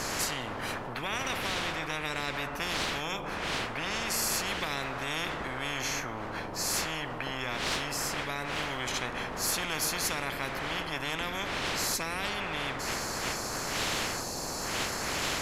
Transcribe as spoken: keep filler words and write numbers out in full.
टी। دواړه فامیلې دغه رابطې په بي سي باندې ویشو. سی بي یا بي سي باندې وویشئ. سی له سی سره ختمیږي، دی نه به ساین